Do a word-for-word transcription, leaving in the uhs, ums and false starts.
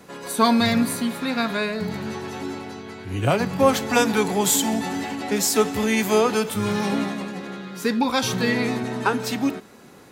sans même siffler un verre. Il a les poches pleines de gros sous et se prive de tout. C'est pour acheter un petit bout de